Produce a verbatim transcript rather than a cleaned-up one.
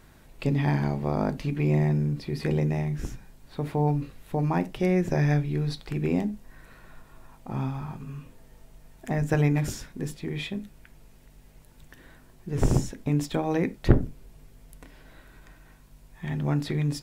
can have uh, Debian, U C L Linux. So for for my case, I have used Debian um, as a Linux distribution. Just install it, and once you install